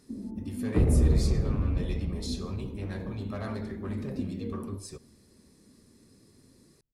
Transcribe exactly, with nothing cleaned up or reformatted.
Le differenze risiedono nelle dimensioni e in alcuni parametri qualitativi di produzione.